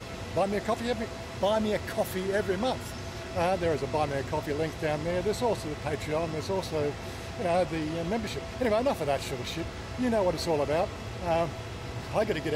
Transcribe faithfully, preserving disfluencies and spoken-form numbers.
Buy me a coffee every, buy me a coffee every month. Uh, there is a buy me a coffee link down there. There's also the Patreon. There's also, you know, the uh, membership. Anyway, enough of that sort of shit. You know what it's all about. Um, I got to get